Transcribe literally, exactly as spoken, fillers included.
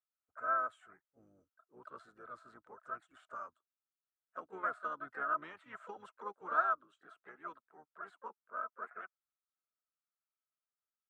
Cássio e outras lideranças importantes do Estado. Então, conversando internamente, e fomos procurados nesse período por, por, por, por